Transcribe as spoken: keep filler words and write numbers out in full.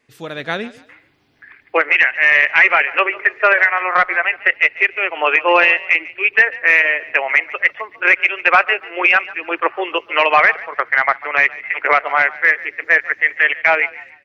fuera de Cádiz? Pues mira, eh, hay varios. No voy a intentar desgranarlo rápidamente. Es cierto que, como digo en, en Twitter, eh, de momento esto requiere un debate muy amplio, muy profundo. No lo va a haber, porque al final va a ser una decisión que va a tomar el, el, el presidente del Cádiz